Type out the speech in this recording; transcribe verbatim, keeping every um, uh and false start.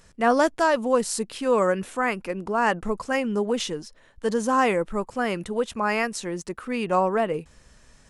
Now let thy voice secure and frank and glad proclaim the wishes, the desire proclaim, to which my answer is decreed already.